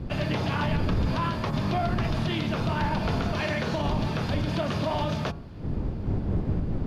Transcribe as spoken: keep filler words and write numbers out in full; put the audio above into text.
Burning seas of fire, fighting for a useless cause.